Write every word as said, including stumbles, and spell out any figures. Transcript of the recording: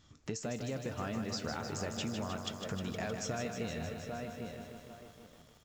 This idea behind this rap is that you want, from the outside in,